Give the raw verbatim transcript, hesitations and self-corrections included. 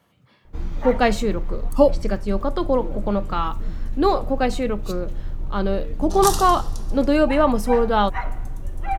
公開収録しちがつようかとここのかの公開収録、あのここのかの土曜日はもうソールドアウト